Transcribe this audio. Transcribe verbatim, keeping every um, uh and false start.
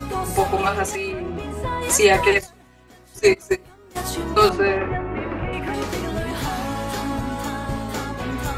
un poco más así, sí, a que sí, sí. Entonces,